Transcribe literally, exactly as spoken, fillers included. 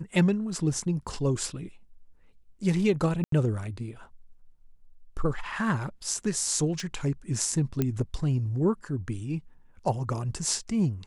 Emmon was listening closely, yet he had got another idea. Perhaps this soldier type is simply the plain worker bee, all gone to sting.